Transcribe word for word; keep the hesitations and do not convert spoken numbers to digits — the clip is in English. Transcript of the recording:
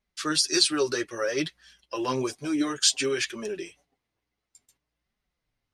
First Israel Day Parade, along with New York's Jewish community.